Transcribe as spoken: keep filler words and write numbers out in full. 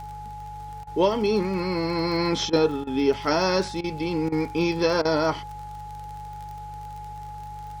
ومن شر حاسد إذا